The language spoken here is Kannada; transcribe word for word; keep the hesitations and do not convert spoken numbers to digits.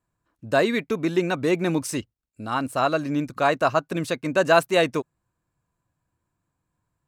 ದಯ್ವಿಟ್ಟು ಬಿಲ್ಲಿಂಗ್ನ ಬೇಗ್ನೇ ಮುಗ್ಸಿ! ನಾನ್ ಸಾಲಲ್ಲಿ ನಿಂತು ಕಾಯ್ತಾ ಹತ್ತ್ ನಿಮಿಷಕ್ಕಿಂತ ಜಾಸ್ತಿ ಆಯ್ತು.